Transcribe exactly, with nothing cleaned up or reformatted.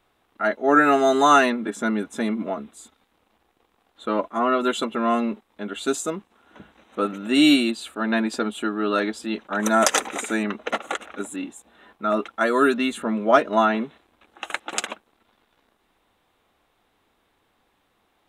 I order them online, they send me the same ones. So I don't know if there's something wrong in their system, but these for a ninety-seven Subaru Legacy are not the same as these. Now I ordered these from White Line.